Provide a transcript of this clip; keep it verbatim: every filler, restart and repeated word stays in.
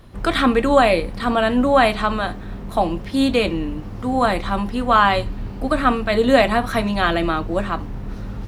ก็ทำไปด้วยทำอันนั้นด้วยทำของพี่เด่นด้วยทำพี่วายกูก็ทำไปเรื่อยๆถ้าใครมีงานอะไรมากูก็ทำ